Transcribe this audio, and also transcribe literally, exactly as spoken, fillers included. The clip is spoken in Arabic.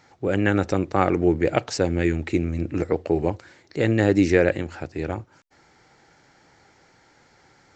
وأننا تنطالب بأقصى ما يمكن من العقوبة، لأن هذه جرائم خطيرة.